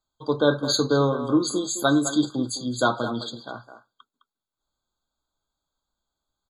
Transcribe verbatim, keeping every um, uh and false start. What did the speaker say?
poté působil v různých stranických funkcích v západních Čechách.